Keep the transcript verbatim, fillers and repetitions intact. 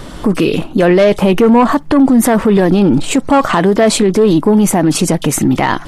국이 연내 대규모 합동군사훈련인 슈퍼 가루다 쉴드 이천이십삼을 시작했습니다.